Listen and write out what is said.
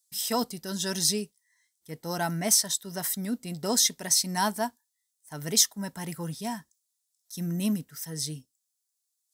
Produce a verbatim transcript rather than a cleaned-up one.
Χιώτη τον Ζορζή, και τώρα μέσα στου δαφνιού την τόση πρασινάδα θα βρίσκουμε παρηγοριά κι η μνήμη του θα ζει.